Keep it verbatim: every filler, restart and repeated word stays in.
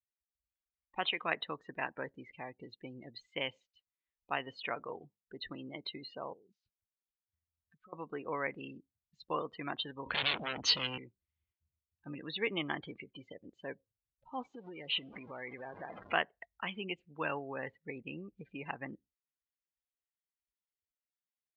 Patrick White talks about both these characters being obsessed by the struggle between their two souls. I probably already spoiled too much of the book. I don't want to. I mean, it was written in nineteen fifty-seven, so possibly I shouldn't be worried about that. But I think it's well worth reading if you haven't